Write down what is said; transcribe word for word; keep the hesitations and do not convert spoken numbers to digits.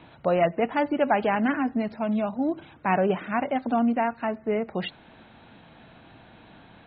باید بپذیره، وگرنه از نتانیاهو برای هر اقدامی در غزه پشت